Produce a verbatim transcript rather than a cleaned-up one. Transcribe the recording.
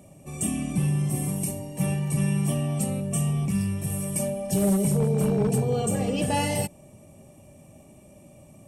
Trời mưa bay bay